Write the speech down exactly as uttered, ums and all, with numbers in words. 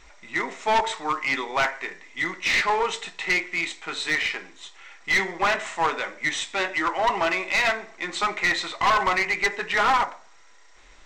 You folks were elected. You chose to take these positions. You went for them. You spent your own money and, in some cases, our money to get the job.